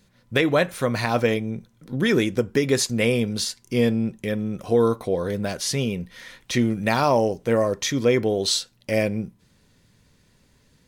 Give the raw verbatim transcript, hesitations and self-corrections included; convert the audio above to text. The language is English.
They went from having really the biggest names in in horrorcore in that scene to now there are two labels and